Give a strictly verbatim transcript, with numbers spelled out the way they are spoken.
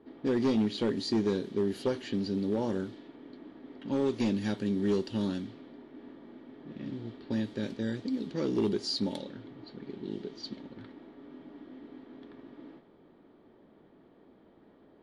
There again, you're starting to see the, the reflections in the water, all again happening real time. And we'll plant that there. I think it's probably a little bit smaller. Let's make it a little bit smaller.